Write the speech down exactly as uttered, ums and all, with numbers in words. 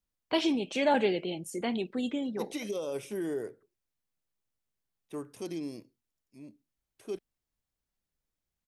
但是你知道这个电器，但你不一定有。这个是就是特定嗯